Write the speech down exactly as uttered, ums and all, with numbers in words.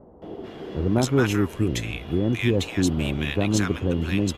As a matter, As a matter of routine, routine, the N T S B men examined the plane's